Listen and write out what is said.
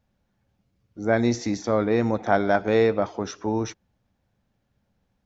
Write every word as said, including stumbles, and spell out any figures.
زنی سی ساله مطلقه و خوشپوش